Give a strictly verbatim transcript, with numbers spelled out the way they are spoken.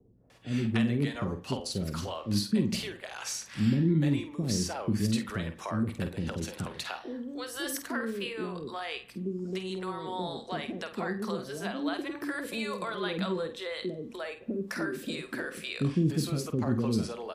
and again are repulsed with clubs and tear gas. Many move south to Grant Park and the Hilton Hotel. Was this curfew like the normal, like the park closes at eleven curfew, or like a legit, like curfew curfew? This was the park closes at eleven.